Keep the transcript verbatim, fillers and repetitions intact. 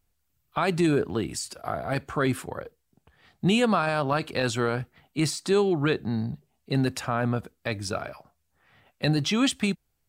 I do at least. I, I pray for it. Nehemiah, like Ezra, is still written in the time of exile. And the Jewish people